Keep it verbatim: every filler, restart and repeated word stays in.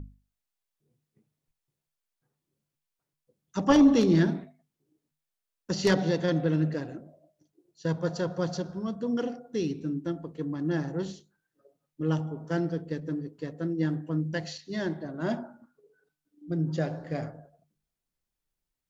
Apa intinya? Kesiapsiagaan bela negara. Sahabat-sahabat semua tuh ngerti tentang bagaimana harus melakukan kegiatan-kegiatan yang konteksnya adalah menjaga